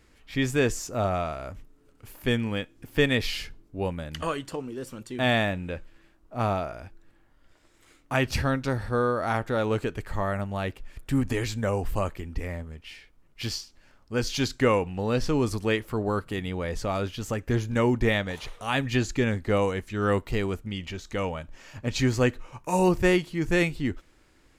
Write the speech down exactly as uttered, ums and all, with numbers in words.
She's this uh, Finland Finnish woman. Oh, you told me this one too. And uh, I turn to her after I look at the car, and I'm like, dude, there's no fucking damage. Just let's just go. Melissa was late for work anyway, so I was just like, there's no damage. I'm just gonna go if you're okay with me just going. And she was like, oh, thank you, thank you.